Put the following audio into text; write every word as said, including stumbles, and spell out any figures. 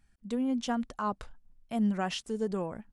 Dunia jumped up and rushed to the door.